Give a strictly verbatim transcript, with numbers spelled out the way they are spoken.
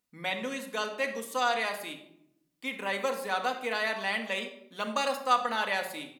ਮੈਨੂੰ ਇਸ ਗੱਲ 'ਤੇ ਗੁੱਸਾ ਆ ਰਿਹਾ ਸੀ ਕਿ ਡਰਾਈਵਰ ਜ਼ਿਆਦਾ ਕਿਰਾਇਆ ਲੈਣ ਲਈ ਲੰਬਾ ਰਸਤਾ ਅਪਣਾ ਰਿਹਾ ਸੀ।